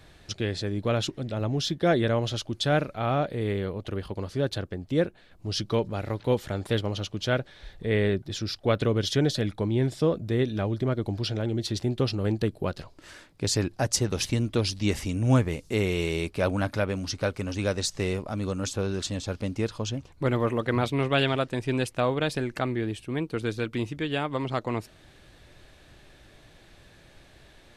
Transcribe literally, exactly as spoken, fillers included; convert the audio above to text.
que se dedicó a la, a la música, y ahora vamos a escuchar a eh, otro viejo conocido, a Charpentier, músico barroco francés. Vamos a escuchar eh, de sus cuatro versiones el comienzo de la última que compuso en el año mil seiscientos noventa y cuatro. Que es el hache doscientos diecinueve. Eh, ¿que alguna clave musical que nos diga de este amigo nuestro, del señor Charpentier, José? Bueno, pues lo que más nos va a llamar la atención de esta obra es el cambio de instrumentos. Desde el principio ya vamos a conocer